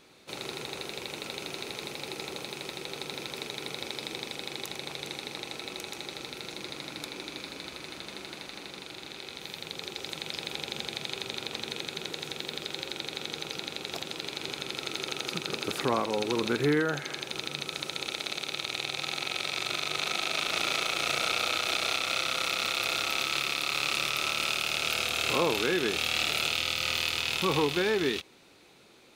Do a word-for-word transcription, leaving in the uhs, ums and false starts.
Up the throttle a little bit here. Whoa, baby. Whoa, baby.